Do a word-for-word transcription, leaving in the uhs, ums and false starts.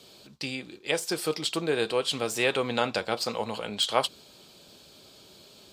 die erste Viertelstunde der Deutschen war sehr dominant. Da gab es dann auch noch einen Strafstoß.